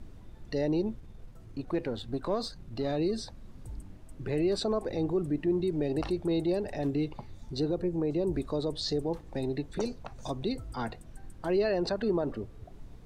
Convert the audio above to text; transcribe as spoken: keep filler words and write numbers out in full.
than in equators, because there is variation of angle between the magnetic meridian and the geographic meridian because of shape of magnetic field of the earth. Are your answer to iman true?